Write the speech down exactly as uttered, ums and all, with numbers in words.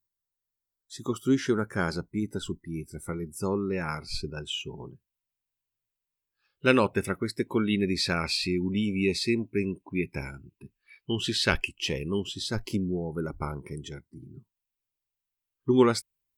Si costruisce una casa pietra su pietra fra le zolle arse dal sole. La notte fra queste colline di sassi e ulivi è sempre inquietante. Non si sa chi c'è, non si sa chi muove la panca in giardino. Lungo la